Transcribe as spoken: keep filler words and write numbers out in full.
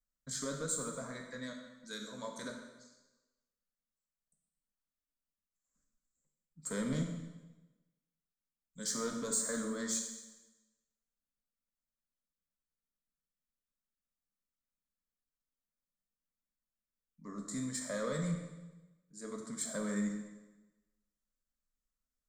مشويات بس ولا في حاجات تانية زي اللحوم او كده؟ فاهمني؟ مشويات بس، حلو ماشي. بروتين مش حيواني؟ ازاي بروتين مش حيواني دي؟